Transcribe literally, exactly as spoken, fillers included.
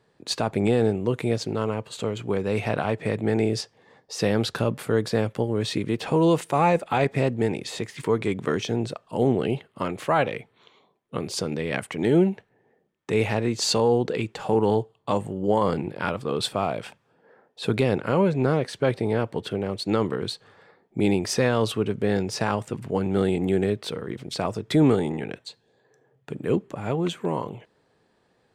stopping in and looking at some non-Apple stores where they had iPad minis. Sam's Club, for example, received a total of five iPad minis, sixty-four gig versions only, on Friday. On Sunday afternoon, they had sold a total of one out of those five. So again, I was not expecting Apple to announce numbers, meaning sales would have been south of one million units or even south of two million units. But nope, I was wrong.